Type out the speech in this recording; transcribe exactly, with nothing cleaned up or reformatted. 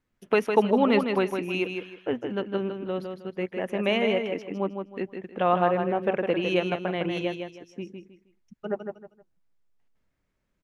pues comunes, pues ir pues, los, los, los, los de clase media, que es como de, de trabajar en una ferretería, en una panadería, sí. Bueno,